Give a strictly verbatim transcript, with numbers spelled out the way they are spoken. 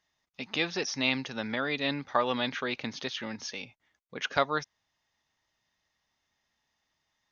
It gives its name to the Merredin parliamentary constituency, which covers